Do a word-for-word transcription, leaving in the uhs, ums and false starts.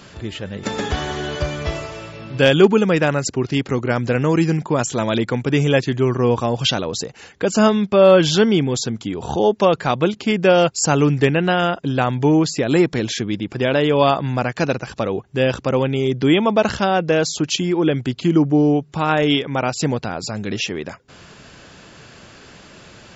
پیشنې د لوبو له میدان سپورتي پروګرام درنو اوریدونکو السلام علیکم. په دې هیله چې جوړ روغ او خوشاله اوسئ. که څه هم په ژمي موسم کې یو، خو په کابل کې د سالون دننه لامبو سیالۍ پیل شوې دي. په دې اړه یوه مرکه درته خپرو. د خپرونې دویمه برخه د سوچي اولمپیکي لوبو پای مراسمو ته ځانګړې شوې ده.